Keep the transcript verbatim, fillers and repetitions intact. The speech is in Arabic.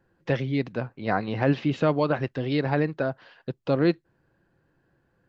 التغيير ده؟ يعني هل في سبب واضح للتغيير؟ هل انت اضطريت